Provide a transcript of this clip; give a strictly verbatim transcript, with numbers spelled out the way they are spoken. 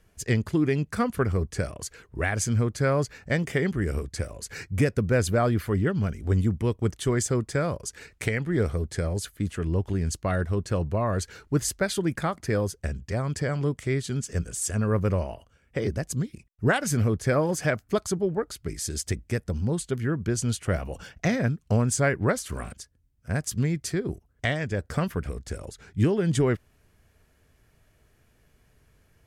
including Comfort Hotels, Radisson Hotels, and Cambria Hotels. Get the best value for your money when you book with Choice Hotels. Cambria Hotels feature locally inspired hotel bars with specialty cocktails and downtown locations in the center of it all. Hey, that's me. Radisson Hotels have flexible workspaces to get the most of your business travel and on-site restaurants. That's me too. And at Comfort Hotels, you'll enjoy